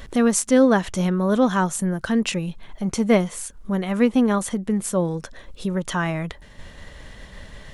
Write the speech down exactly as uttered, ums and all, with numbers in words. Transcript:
There was still left to him a little house in the country, and to this, when everything else had been sold, he retired.